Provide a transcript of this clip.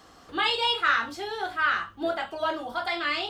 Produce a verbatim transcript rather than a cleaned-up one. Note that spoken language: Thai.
ไม่ได้ถามชื่อค่ะมัวแต่กลัวหนูเข้าใจไหม